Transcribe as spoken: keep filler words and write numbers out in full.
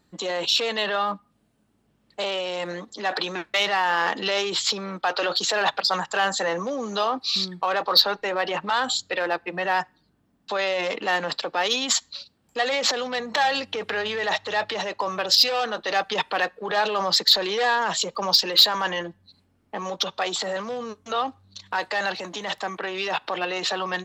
de género, eh, la primera ley sin patologizar a las personas trans en el mundo, mm. ahora por suerte varias más, pero la primera fue la de nuestro país. La ley de salud mental que prohíbe las terapias de conversión o terapias para curar la homosexualidad, así es como se le llaman en, en muchos países del mundo. Acá en Argentina están prohibidas por la ley de salud mental.